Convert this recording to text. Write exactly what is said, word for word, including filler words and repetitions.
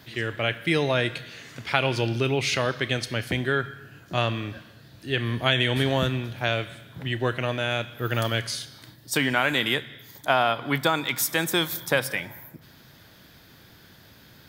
here, but I feel like the paddle's a little sharp against my finger. Um, am I the only one? Have you working on that, ergonomics? So you're not an idiot. Uh, we've done extensive testing.